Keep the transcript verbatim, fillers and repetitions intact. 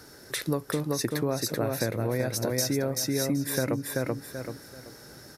Loko situas la fervoja stacio Simferopolo.